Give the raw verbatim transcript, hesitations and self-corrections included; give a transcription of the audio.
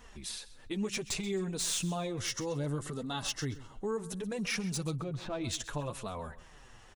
in which a tear and a smile strove ever for the mastery, were of the dimensions of a good-sized cauliflower.